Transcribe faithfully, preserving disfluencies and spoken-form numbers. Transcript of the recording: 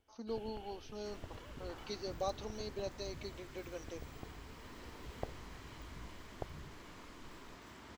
काफी लोग उसमें बाथरूम में ही रहते हैं एक एक डेढ़ डेढ़ घंटे।